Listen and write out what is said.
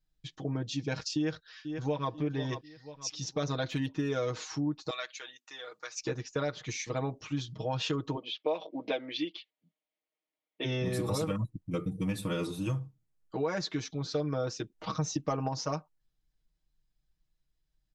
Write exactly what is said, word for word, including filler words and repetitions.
pour me divertir, voir un peu les, ce qui se passe dans l'actualité euh, foot, dans l'actualité euh, basket, et cetera. Parce que je suis vraiment plus branché autour du sport ou de la musique. Et donc c'est ouais, principalement ce que tu vas consommer sur les réseaux sociaux? Ouais, ce que je consomme, euh, c'est principalement ça.